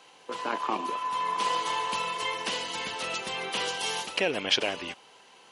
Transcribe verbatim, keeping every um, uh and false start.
Hangja. Kellemes rádió.